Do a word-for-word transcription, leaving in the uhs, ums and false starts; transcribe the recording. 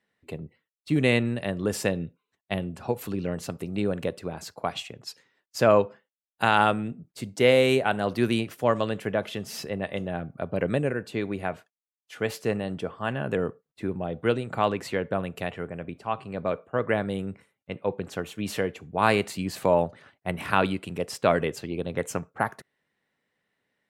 You can tune in and listen and hopefully learn something new and get to ask questions. So um, today, and I'll do the formal introductions in, a, in a, about a minute or two, we have Tristan and Johanna. They're two of my brilliant colleagues here at Bellingcat who are going to be talking about programming and open source research, why it's useful, and how you can get started. So you're going to get some practical